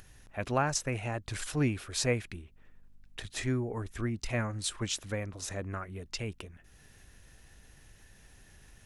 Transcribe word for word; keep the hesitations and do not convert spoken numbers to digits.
At last they had to flee for safety, to two or three towns which the Vandals had not yet taken.